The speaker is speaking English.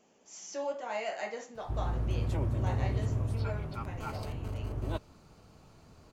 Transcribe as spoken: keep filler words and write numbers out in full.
so tired I just knocked out on the bed like I just didn't even remove my leg or anything.